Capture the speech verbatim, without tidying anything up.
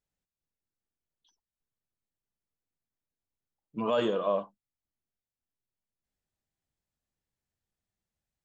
مغير اه.